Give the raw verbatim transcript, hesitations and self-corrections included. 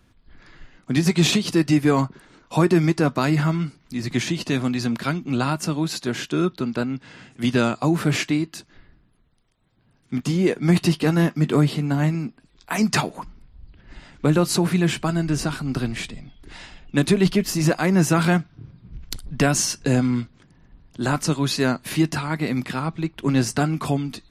Und diese Geschichte, die wir heute mit dabei haben, diese Geschichte von diesem kranken Lazarus, der stirbt und dann wieder aufersteht, die möchte ich gerne mit euch hinein eintauchen, weil dort so viele spannende Sachen drinstehen. Natürlich gibt es diese eine Sache, dass ähm, Lazarus ja vier Tage im Grab liegt und es dann kommt